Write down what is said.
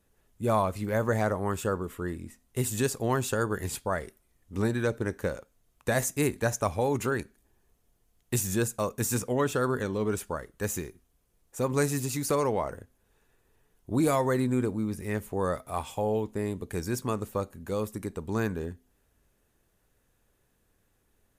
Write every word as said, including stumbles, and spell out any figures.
Y'all, if you ever had an orange sherbet freeze, it's just orange sherbet and Sprite blended up in a cup. That's it. That's the whole drink. It's just uh, it's just orange sherbet and a little bit of Sprite. That's it. Some places just use soda water. We already knew that we was in for a, a whole thing because this motherfucker goes to get the blender.